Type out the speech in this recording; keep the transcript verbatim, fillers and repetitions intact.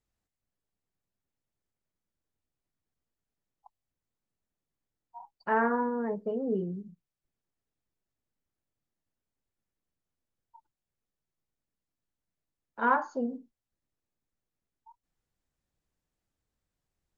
Ah, entendi. Ah, sim.